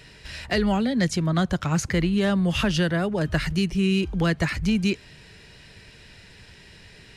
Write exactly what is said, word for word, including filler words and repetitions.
المعلنة مناطق عسكرية محجرة وتحديد وتحديد